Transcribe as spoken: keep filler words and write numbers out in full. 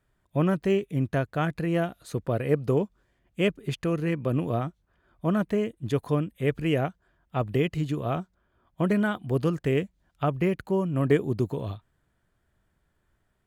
ᱚᱱᱟᱛᱮ ᱤᱱᱥᱴᱟᱠᱟᱨᱴ ᱨᱮᱭᱟᱜ super app ᱫᱚ ᱮᱯ ᱥᱴᱳᱨ ᱨᱮ ᱵᱟᱹᱱᱩᱜᱼᱟ᱾ ᱚᱱᱟᱛᱮ ᱡᱚᱠᱷᱚᱱ ᱮᱯ ᱨᱮᱭᱟᱜ ᱟᱯᱰᱮᱴ ᱦᱤᱡᱩᱜᱼᱟ, ᱚᱸᱰᱮᱱᱟᱜ ᱵᱚᱫᱚᱞ ᱛᱮ ᱟᱯᱰᱮᱴ ᱠᱚ ᱱᱚᱸᱰᱮ ᱩᱫᱩᱜᱚᱜᱼᱟ᱾